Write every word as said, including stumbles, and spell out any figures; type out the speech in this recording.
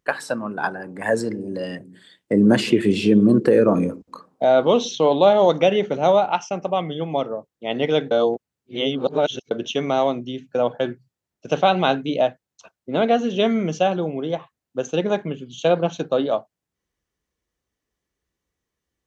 احسن ولا على الجهاز ال- المشي في الجيم؟ انت ايه رأيك؟ آه بص، والله هو الجري في الهواء احسن طبعا مليون مره. يعني رجلك بقى- يعني بتطلع- بتشم هواء نضيف كده وحلو، تتفاعل مع البيئه. انما جهاز الجيم سهل ومريح، بس رجلك مش بتشتغل بنفس الطريقه.